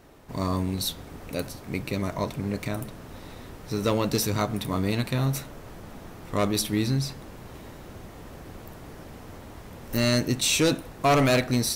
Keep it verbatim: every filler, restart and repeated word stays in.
Um, let's make my alternate account, because I don't want this to happen to my main account for obvious reasons. And it should automatically install